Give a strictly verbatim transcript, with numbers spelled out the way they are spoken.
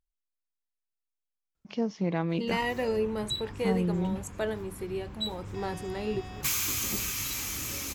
¿Qué hacer, amiga? Claro, y más porque, Ay, digamos, para mí sería como más una ilusión.